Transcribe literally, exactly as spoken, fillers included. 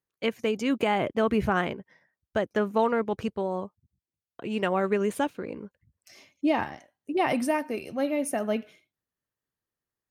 if they do get, they'll be fine. But the vulnerable people, you know, are really suffering. Yeah. Yeah, exactly. Like I said, like